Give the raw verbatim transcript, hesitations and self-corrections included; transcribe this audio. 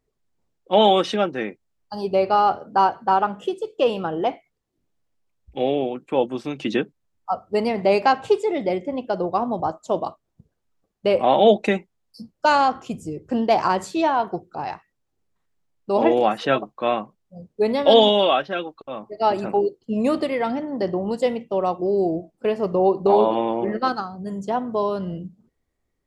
어, 어, 시간 돼. 아니, 내가, 나, 나랑 퀴즈 게임 할래? 어, 좋아. 무슨 퀴즈? 아, 왜냐면 내가 퀴즈를 낼 테니까 너가 한번 맞춰봐. 아, 내 어, 오케이. 국가 퀴즈. 근데 아시아 국가야. 너 할 수 어, 아시아 있어? 국가. 어, 왜냐면 어, 아시아 국가. 내가 괜찮아. 이거 동료들이랑 했는데 너무 재밌더라고. 그래서 너, 너 어, 얼마나 아는지 한번.